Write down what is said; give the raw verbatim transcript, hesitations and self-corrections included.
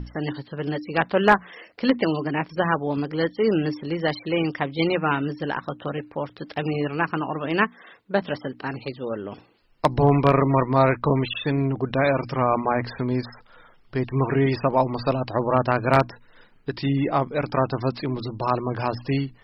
سنخت بالنسيقات الله كلتهم وجنات ذهب ومجلسي مثل ليزا شلين كاب جنيفا مثل أخذ ريبورت أميرنا خنا أربعين بتر سلطان حزوله أبومبر مرمار كوميشن قداء إرترا مايك سميث بيت مغري سبع مسألة عبرات عقرات تي أب إرترا تفتي مزبها المجهزتي